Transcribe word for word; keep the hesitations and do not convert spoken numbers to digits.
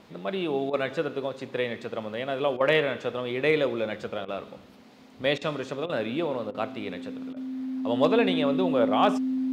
இந்த மாதிரி ஒவ்வொரு நட்சத்திரத்துக்கும் சித்திரை நட்சத்திரம் வந்து, ஏன்னா இதெல்லாம் உடையிற நட்சத்திரம், இடையில உள்ள நட்சத்திரங்களாக இருக்கும். மேஷம் ரிஷபத்தில் நிறைய வரும் அந்த கார்த்திகை நட்சத்திரத்தில். அப்போ முதல்ல நீங்கள் வந்து உங்கள் ராசி